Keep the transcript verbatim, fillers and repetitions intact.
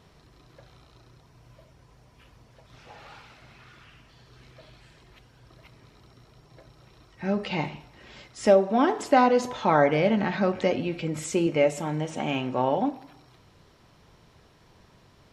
Okay, so once that is parted, and I hope that you can see this on this angle,